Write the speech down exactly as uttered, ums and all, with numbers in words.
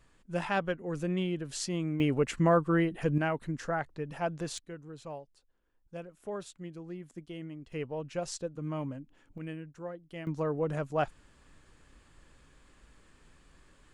The habit or the need of seeing me which Marguerite had now contracted had this good result, that it forced me to leave the gaming table just at the moment when an adroit gambler would have left